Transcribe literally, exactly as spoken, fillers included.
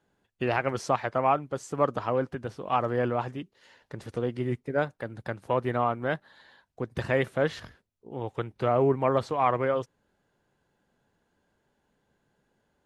دي حاجة مش صح طبعا، بس برضه حاولت إني أسوق عربية لوحدي. كنت في طريق جديد كده، كان كان فاضي نوعا ما. كنت خايف فشخ، وكنت أول مرة أسوق عربية أصلا.